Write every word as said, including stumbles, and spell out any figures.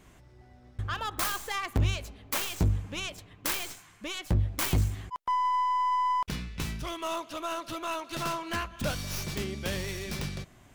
I'm a boss ass bitch, bitch, bitch, bitch, bitch, bitch. Come on, come on, come on, come on, now touch me, baby.